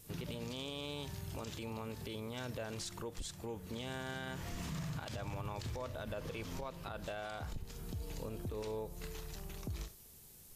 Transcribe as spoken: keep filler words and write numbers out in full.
Mungkin ini mounting-mountingnya dan skrup-skrupnya, ada monopod, ada tripod, ada untuk